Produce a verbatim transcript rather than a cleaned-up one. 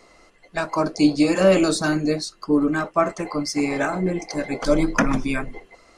La cordillera de los Andes cubre una parte considerable del territorio colombiano.